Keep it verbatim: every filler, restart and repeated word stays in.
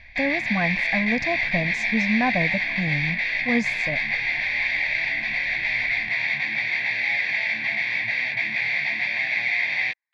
There was once a little prince whose mother, the queen, was sick.